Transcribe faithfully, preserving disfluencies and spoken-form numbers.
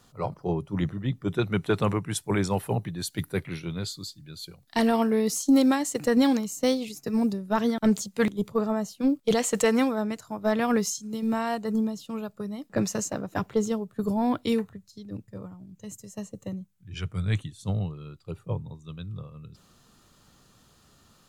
Alors pour tous les publics peut-être, mais peut-être un peu plus pour les enfants, puis des spectacles jeunesse aussi, bien sûr. Alors le cinéma, cette année, on essaye justement de varier un petit peu les programmations. Et là, cette année, on va mettre en valeur le cinéma d'animation japonais. Comme ça, ça va faire plaisir aux plus grands et aux plus petits. Donc euh, voilà, on teste ça cette année. Les Japonais qui sont euh, très forts dans ce domaine-là.